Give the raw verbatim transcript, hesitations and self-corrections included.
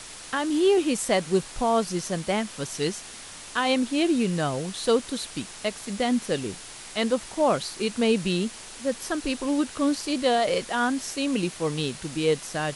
I'm here, he said with pauses and emphasis. I am here, you know, so to speak, accidentally. And of course, it may be that some people would consider it unseemly for me to be at such